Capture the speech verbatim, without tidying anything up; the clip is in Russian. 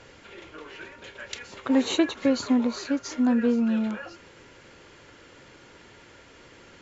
включить песню лисицына без нее